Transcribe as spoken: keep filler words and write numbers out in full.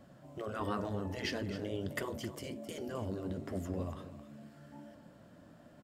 Nous leur avons déjà donné une quantité énorme de pouvoir.